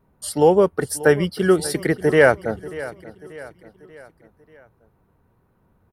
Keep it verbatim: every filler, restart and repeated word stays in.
Слово представителю Секретариата.